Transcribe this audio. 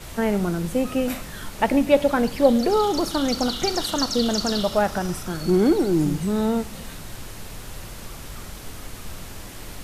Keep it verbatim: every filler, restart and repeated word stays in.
Naye ni mwanamuziki. Lakini pia toka nikiwa mdogo sana nilikuwa napenda sana kuimba, nilikuwa naimba kwa kanisani. Mm. Mhm.